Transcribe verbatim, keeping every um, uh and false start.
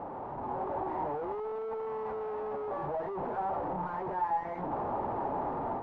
What is up, my guy?